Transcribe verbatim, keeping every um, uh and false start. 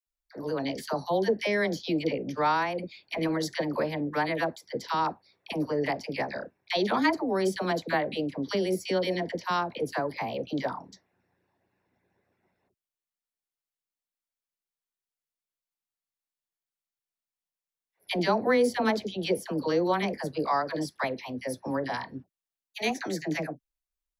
glue in it. So hold it there until you get it dried, and then we're just going to go ahead and run it up to the top and glue that together. Now, you don't have to worry so much about it being completely sealed in at the top. It's okay if you don't. And don't worry so much if you get some glue on it, because we are going to spray paint this when we're done. And next, I'm just going to take a